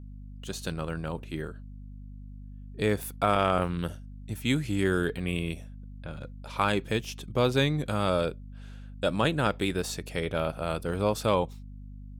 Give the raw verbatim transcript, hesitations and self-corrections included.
just another note here. If um if you hear any uh, high-pitched buzzing, uh, that might not be the cicada. Uh, there's also